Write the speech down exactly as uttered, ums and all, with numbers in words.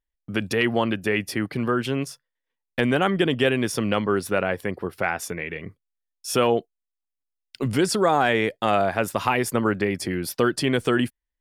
the day one to day two conversions. And then I'm going to get into some numbers that I think were fascinating. So Viserai uh, has the highest number of day twos, thirteen to thirty.